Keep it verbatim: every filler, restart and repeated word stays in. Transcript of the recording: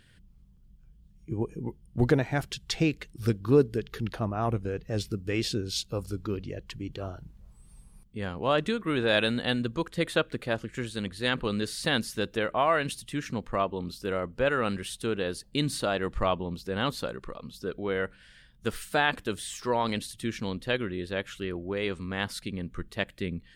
we're going to have to take the good that can come out of it as the basis of the good yet to be done. Yeah, well, I do agree with that, and and the book takes up the Catholic Church as an example in this sense that there are institutional problems that are better understood as insider problems than outsider problems, that where the fact of strong institutional integrity is actually a way of masking and protecting